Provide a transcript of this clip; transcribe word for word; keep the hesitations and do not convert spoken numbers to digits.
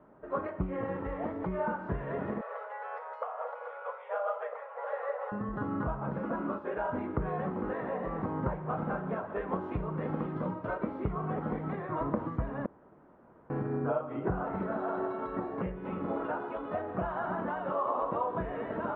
Porque tienes que hacer para subir tu mirada pendiente. Va pasando será diferente. Hay batallas de emociones y contradicciones que queman tu ser. La diaria, estimulación temprana, lo domina.